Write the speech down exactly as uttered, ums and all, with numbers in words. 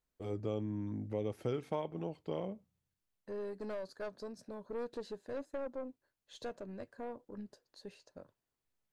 Äh, dann war da Fellfarbe noch da. Äh, genau, es gab sonst noch rötliche Fellfärbung, Stadt am Neckar und Züchter.